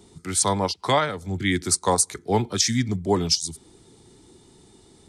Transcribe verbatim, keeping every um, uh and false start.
персонаж Кая внутри этой сказки, он очевидно болен шизофренией.